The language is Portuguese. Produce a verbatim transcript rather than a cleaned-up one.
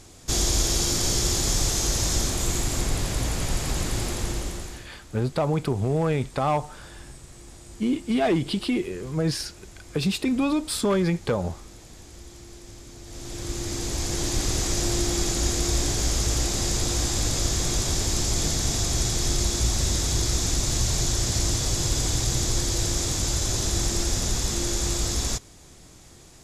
Mas tá muito ruim e tal. E, e aí, que que... Mas a gente tem duas opções, então.